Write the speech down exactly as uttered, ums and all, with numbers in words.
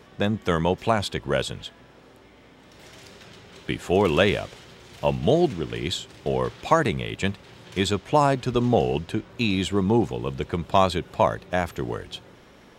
than thermoplastic resins. Before layup, a mold release or parting agent is applied to the mold to ease removal of the composite part afterwards.